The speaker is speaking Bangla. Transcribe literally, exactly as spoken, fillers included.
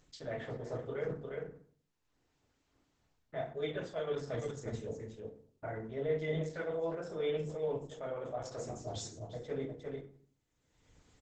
একশো পঁচাত্তরের উত্তরের হ্যাঁ ওইটা ছয় বলে ছয় ছিল আর গেলে যে ইনিংসটার কথা বলতেছে ওই ইনিংস ছয় বলে পাঁচটা সিক্স মারছিল অ্যাকচুয়ালি অ্যাকচুয়ালি